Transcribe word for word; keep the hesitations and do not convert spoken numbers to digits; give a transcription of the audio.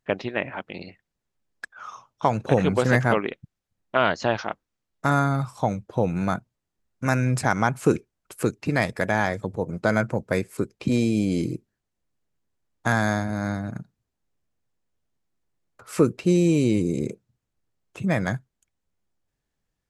กันที่ไหนครับอย่างนี้ของผมนั่นคือบริใช่ไหมครับษัทเกาหลีอ่าใช่ครับอ่าของผมอ่ะมันสามารถฝึกฝึกที่ไหนก็ได้ของผมตอนนั้นผมไปฝึกที่อ่าฝึกที่ที่ไหนนะ